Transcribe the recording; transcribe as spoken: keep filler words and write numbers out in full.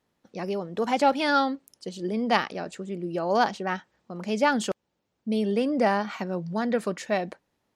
要给我们多拍照片哦。这是 Linda 要出去旅游了，是吧？我们可以这样说 May Linda have a wonderful trip.